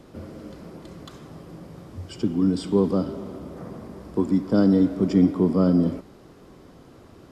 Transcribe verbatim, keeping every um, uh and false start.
Szczególne słowa powitania i podziękowania